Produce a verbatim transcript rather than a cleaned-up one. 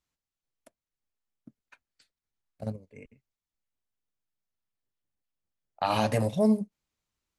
なので、ああ、でも本